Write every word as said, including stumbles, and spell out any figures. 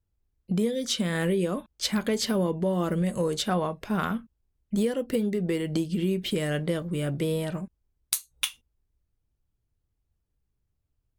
Dyegi ceng aryo cake cawa aboro me o cawa apar lyero piny bedo digri pyera adek wiya abiro.